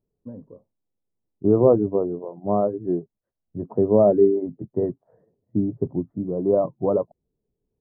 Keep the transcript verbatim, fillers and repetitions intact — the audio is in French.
semaine, quoi. Je vois, je vois, je vois. Moi, je, je prévois aller peut-être, si c'est possible, aller à, ou à la